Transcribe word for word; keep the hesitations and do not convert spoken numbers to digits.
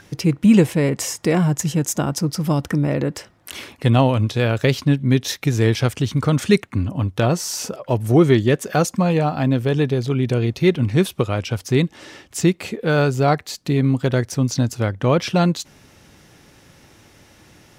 Bielefeld, der hat sich jetzt dazu zu Wort gemeldet. Genau, und er rechnet mit gesellschaftlichen Konflikten. Und das, obwohl wir jetzt erstmal ja eine Welle der Solidarität und Hilfsbereitschaft sehen. Zick äh, sagt dem Redaktionsnetzwerk Deutschland,